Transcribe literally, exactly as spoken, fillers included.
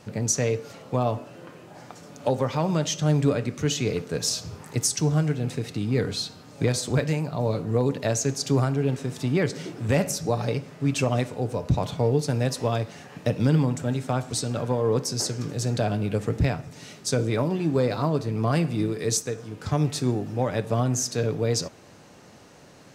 and say, well, over how much time do I depreciate this? It's two hundred fifty years. We are sweating our road assets two hundred fifty years. That's why we drive over potholes, and that's why at minimum twenty-five percent of our road system is in dire need of repair. So the only way out, in my view, is that you come to more advanced uh, ways of